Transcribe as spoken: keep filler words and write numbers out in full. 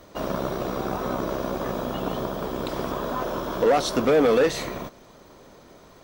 Well, that's the burner lit.